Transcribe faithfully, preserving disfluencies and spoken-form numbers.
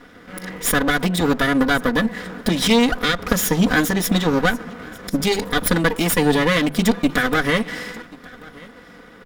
सर्वाधिक जो होता है मृदा अपरदन, तो ये आपका सही आंसर इसमें जो होगा ये ऑप्शन नंबर ए सही हो जाएगा, यानी कि जो इटावा है